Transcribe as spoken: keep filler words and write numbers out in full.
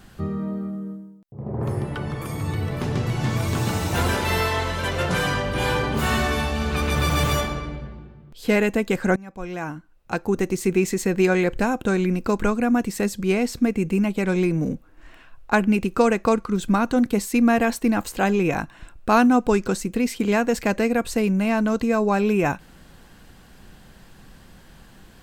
Χαίρετε και χρόνια πολλά. Ακούτε τις ειδήσεις σε δύο λεπτά από το ελληνικό πρόγραμμα της Ες Μπι Ες με την Τίνα Γερολίμου. Αρνητικό ρεκόρ κρουσμάτων και σήμερα στην Αυστραλία. Πάνω από είκοσι τρεις χιλιάδες κατέγραψε η Νέα Νότια Ουαλία.